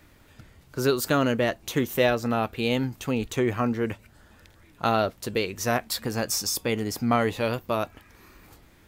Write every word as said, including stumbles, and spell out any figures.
because it was going at about two thousand R P M, twenty-two hundred uh, to be exact, because that's the speed of this motor. But